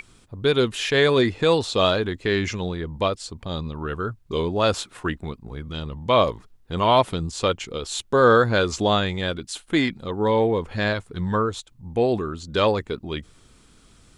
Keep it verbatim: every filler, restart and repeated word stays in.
A bit of shaly hillside occasionally abuts upon the river, though less frequently than above, and often such a spur has lying at its feet a row of half-immersed boulders delicately